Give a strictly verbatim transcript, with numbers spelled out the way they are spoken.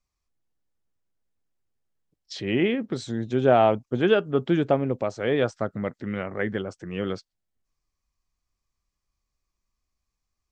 Sí, pues sí, yo ya, pues yo ya lo tuyo también lo pasé, ya hasta convertirme en el rey de las tinieblas.